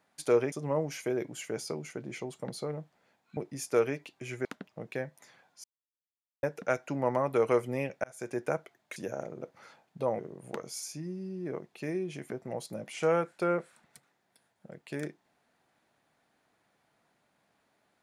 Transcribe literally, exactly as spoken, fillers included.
historique, du moment où je fais, où je fais ça, où je fais des choses comme ça, là, moi, historique, je vais, ok, mettre à tout moment de revenir à cette étape cruciale. Donc, voici, ok, j'ai fait mon snapshot, ok.